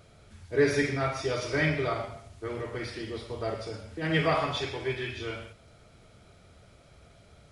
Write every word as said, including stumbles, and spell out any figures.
rezygnacja z węgla w europejskiej gospodarce. Ja nie waham się powiedzieć, że